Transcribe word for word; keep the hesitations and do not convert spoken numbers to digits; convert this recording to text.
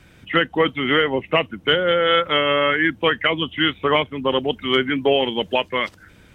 човек, който живее в Щатите, и той казва, че е съгласен да работи за един долар заплата